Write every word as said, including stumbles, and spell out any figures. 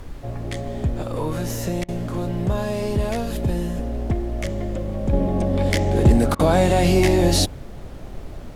I overthink what might have been, but in the quiet I hear a